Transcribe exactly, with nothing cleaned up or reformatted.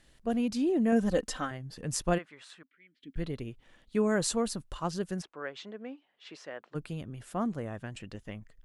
Bunny, do you know that at times, in spite of your supreme stupidity, you are a source of positive inspiration to me? She said, looking at me fondly, I ventured to think.